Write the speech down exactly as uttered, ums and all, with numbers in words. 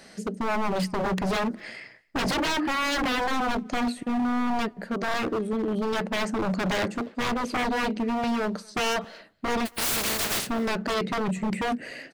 satın almamıştı, bakacağım. Acaba herhalde adaptasyonu ne kadar uzun uzun yaparsam o kadar çok faydası oluyor gibi mi, yoksa böyle beş on dakika yetiyor mu? Çünkü